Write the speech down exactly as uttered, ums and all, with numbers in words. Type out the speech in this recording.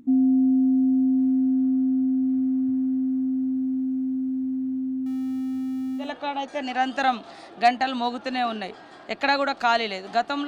కాడైతే నిరంతరం గంటలు మోగుతూనే ఉన్నాయి, ఎక్కడ కూడా ఖాళీ లేదు. గతంలో